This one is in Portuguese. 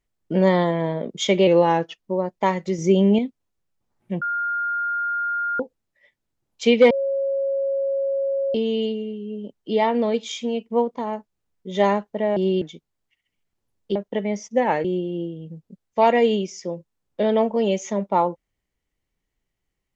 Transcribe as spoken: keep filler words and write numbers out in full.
Na... Cheguei lá, tipo, à tardezinha. Tive a... e... e à noite tinha que voltar já para ir para minha cidade. E fora isso, eu não conheço São Paulo.